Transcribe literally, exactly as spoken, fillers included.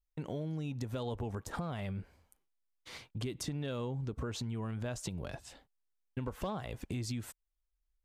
can only develop over time. Get to know the person you are investing with. Number five is you